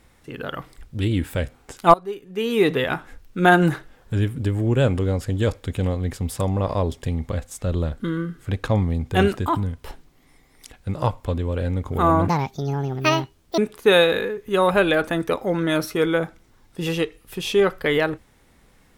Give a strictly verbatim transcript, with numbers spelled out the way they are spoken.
sida då. Det är ju fett. Ja, det, det är ju det. Men det, det vore ändå ganska gött att kunna liksom samla allting på ett ställe. Mm. För det kan vi inte en riktigt app. Nu. En app hade ju varit ännu coolare. Ja. Men... ingen aning om det. Inte jag heller. Jag tänkte om jag skulle försöka, försöka hjälpa